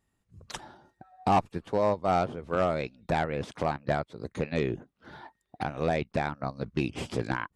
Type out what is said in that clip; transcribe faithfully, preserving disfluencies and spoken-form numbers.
After twelve hours of rowing, Darius climbed out of the canoe and laid down on the beach to nap.